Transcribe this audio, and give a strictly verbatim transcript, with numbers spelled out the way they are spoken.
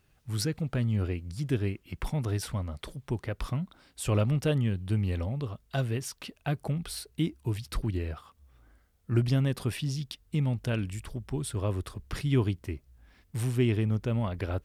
vous accompagnerez, guiderez et prendrez soin d'un troupeau caprin sur la montagne de Miélandre, à Vesques, à Comps et aux Vitrouillères. Le bien-être physique et mental du troupeau sera votre priorité. Vous veillerez notamment à gratter